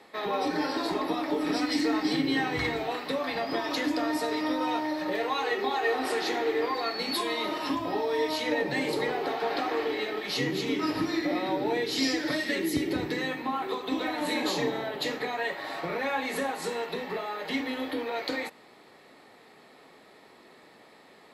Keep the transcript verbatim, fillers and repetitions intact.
Slovacul finaliza linia, domină pe acesta în săritură, eroare mare însă și a lui Roland Nițui, o ieșire neinspirată a portarului lui Șef și uh, o ieșire pedepsită de Marco Duganzic, cel care realizează dubla din minutul trei.